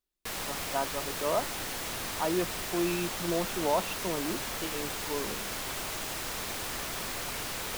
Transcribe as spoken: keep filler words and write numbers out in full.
na cidade ao redor. Aí eu fui pro Monte Washington ali, que foi